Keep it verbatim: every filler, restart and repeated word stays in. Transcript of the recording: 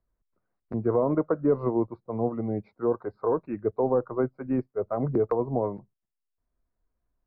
Нидерланды поддерживают установленные «четверкой» сроки и готовы оказать содействие там, где это возможно.